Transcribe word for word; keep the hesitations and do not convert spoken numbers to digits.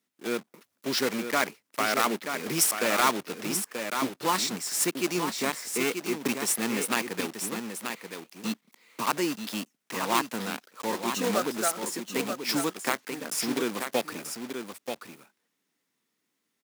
пожарникари. Това е работа. Риска е работата. Риска е работа. Оплашени са. Всеки един от тях е, е притеснен, не знае къде отива. Не знае къде отива. И падайки телата на хора, които не могат да спасят, те ги чуват как се удрят в покрива.